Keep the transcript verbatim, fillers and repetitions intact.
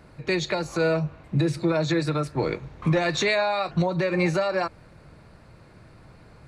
Deci ca să descurajezi războiul. De aceea, modernizarea